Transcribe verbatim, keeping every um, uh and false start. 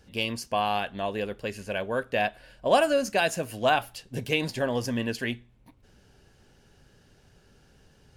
GameSpot and all the other places that I worked at, a lot of those guys have left the games journalism industry